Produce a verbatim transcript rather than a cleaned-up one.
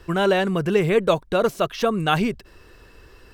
रुग्णालयांमधले हे डॉक्टर सक्षम नाहीत.